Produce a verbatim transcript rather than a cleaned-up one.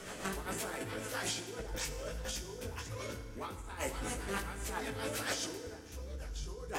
One side, one side, shoulder, shoulder, shoulder. One side, one side, one side, shoulder, shoulder, shoulder.